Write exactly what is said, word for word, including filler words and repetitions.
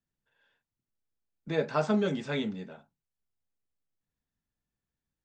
네, 다섯 명 이상입니다.